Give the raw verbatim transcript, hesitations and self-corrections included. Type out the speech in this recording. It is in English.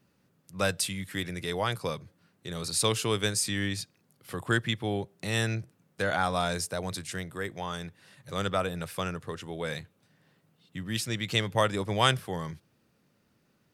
led to you creating the Gay Wine Club. You know, it was a social event series for queer people and their allies that want to drink great wine and learn about it in a fun and approachable way. You recently became a part of the Open Wine Forum.